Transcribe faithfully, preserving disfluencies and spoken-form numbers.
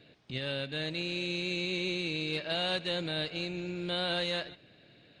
يا بني آدم إما يأتي